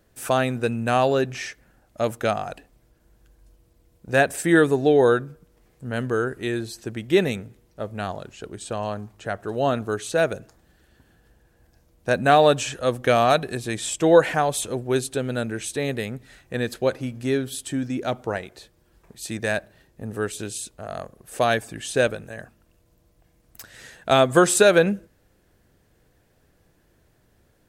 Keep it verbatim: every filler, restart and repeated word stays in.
find the knowledge of God. That fear of the Lord, remember, is the beginning of knowledge that we saw in chapter one, verse seven. That knowledge of God is a storehouse of wisdom and understanding, and it's what He gives to the upright. We see that in verses uh, five through seven there. Uh, verse seven